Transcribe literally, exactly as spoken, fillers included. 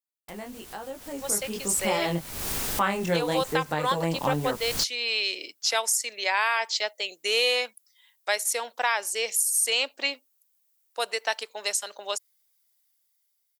And then the other place where people can find your links is by going on your... poder te, te auxiliar, te atender. Vai ser um prazer sempre poder estar aqui conversando com você.